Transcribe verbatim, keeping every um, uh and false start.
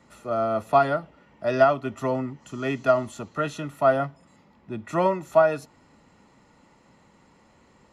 uh, fire allow the drone to lay down suppression fire. The drone fires